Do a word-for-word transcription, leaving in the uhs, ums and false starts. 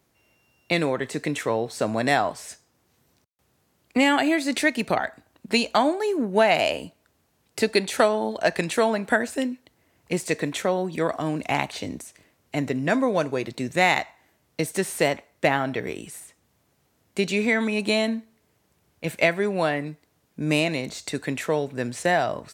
in order to control someone else. Now, here's the tricky part. The only way to control a controlling person is to control your own actions. And the number one way to do that is to set boundaries. Did you hear me again? If everyone managed to control themselves,